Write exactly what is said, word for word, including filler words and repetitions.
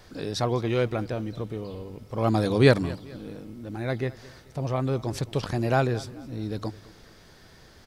Es algo que yo he planteado en mi propio programa de gobierno, de manera que estamos hablando de conceptos generales y de